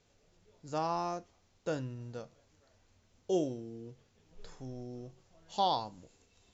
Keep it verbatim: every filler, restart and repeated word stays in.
that and all to harm